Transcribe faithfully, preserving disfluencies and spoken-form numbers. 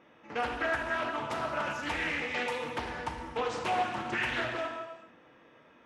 Da terra do Brasil, pois todo dia